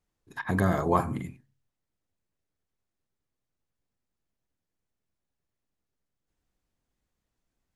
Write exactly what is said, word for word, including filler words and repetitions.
حاجة وهم يعني.